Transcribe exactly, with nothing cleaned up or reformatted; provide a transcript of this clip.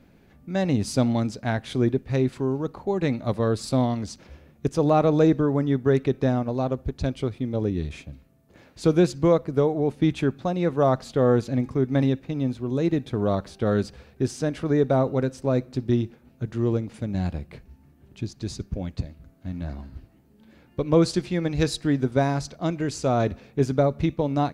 Many someone's actually to pay for a recording of our songs. It's a lot of labor when you break it down, a lot of potential humiliation. So this book, though it will feature plenty of rock stars and include many opinions related to rock stars, is centrally about what it's like to be a drooling fanatic, which is disappointing, I know. But most of human history, the vast underside, is about people not